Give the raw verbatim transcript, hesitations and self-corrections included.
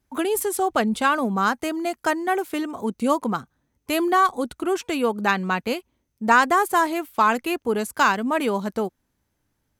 ઓગણીસસો પંચાણુંમાં તેમને કન્નડ ફિલ્મ ઉદ્યોગમાં તેમના ઉત્કૃષ્ટ યોગદાન માટે દાદાસાહેબ ફાળકે પુરસ્કાર મળ્યો હતો.